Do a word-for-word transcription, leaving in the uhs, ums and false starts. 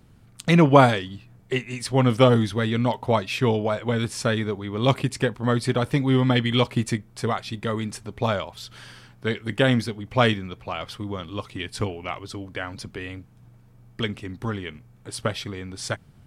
in a way, it, it's one of those where you're not quite sure wh- whether to say that we were lucky to get promoted. I think we were maybe lucky to, to actually go into the playoffs. The, the games that we played in the playoffs, we weren't lucky at all. That was all down to being blinking brilliant, especially in the second.